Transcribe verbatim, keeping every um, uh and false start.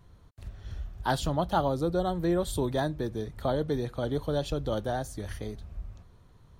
از شما تقاضا دارم وی را سوگند بده که آیا بدهکاری خودش را داده است یا خیر.